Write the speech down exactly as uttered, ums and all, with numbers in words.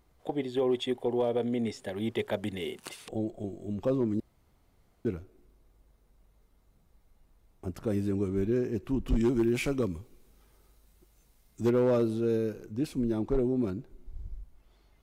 kubiriza olukiiko lw'aba minisita luyite cabinet omukazi omunyira antikayize ngo bere etutu yobere shagama. There was uh, this Munyankwere woman